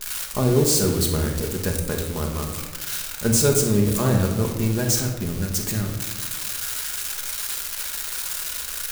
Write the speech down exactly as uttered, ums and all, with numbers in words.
I also was married at the deathbed of my mother, and certainly I have not been less happy on that account.